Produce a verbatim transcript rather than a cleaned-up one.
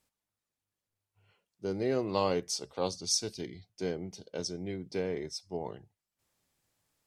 The neon lights across the city dimmed as a new day is born.